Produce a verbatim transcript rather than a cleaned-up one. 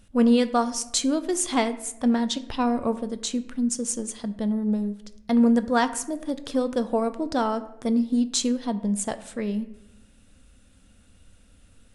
When he had lost two of his heads, the magic power over the two princesses had been removed, and when the blacksmith had killed the horrible dog, then he too had been set free.